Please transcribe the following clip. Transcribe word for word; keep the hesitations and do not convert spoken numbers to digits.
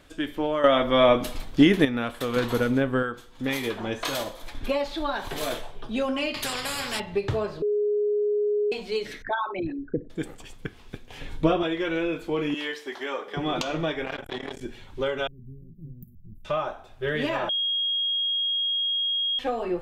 Before I've uh, eaten enough of it, but I've never made it myself. Guess what? What? You need to learn it because is coming. Mama, you got another twenty years to go. Come on, how am I gonna have to use it? Learn how to do it? Hot, very yeah. hot. Show you.